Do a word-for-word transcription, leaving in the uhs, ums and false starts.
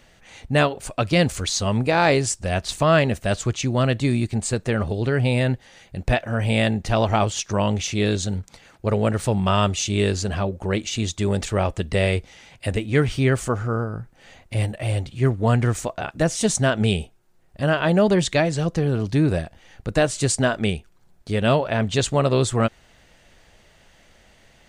Now, again, for some guys, that's fine. If that's what you want to do, you can sit there and hold her hand and pet her hand and tell her how strong she is and what a wonderful mom she is and how great she's doing throughout the day and that you're here for her and, and you're wonderful. That's just not me. And I, I know there's guys out there that'll do that, but that's just not me. You know, I'm just one of those where I'm